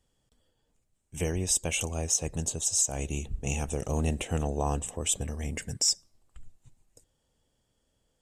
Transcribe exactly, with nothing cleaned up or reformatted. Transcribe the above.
Various specialized segments of society may have their own internal law enforcement arrangements.